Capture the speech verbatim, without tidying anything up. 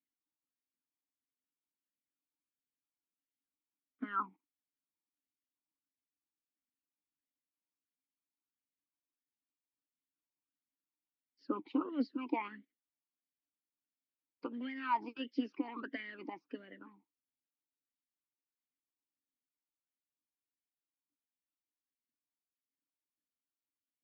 No. सोचो इसमें क्या है। तुमने ना आज ही एक चीज के बारे में बताया अभी दस के बारे में।